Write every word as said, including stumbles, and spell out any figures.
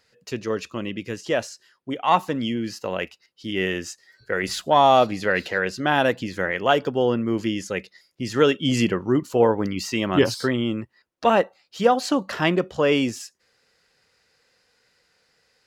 to George Clooney, because yes, we often use the, like, he is very suave, he's very charismatic, he's very likable in movies. Like, he's really easy to root for when you see him on yes. screen. But he also kind of plays